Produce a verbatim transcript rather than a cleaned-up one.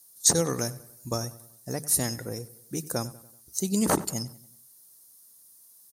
Children by Alexandre become significant.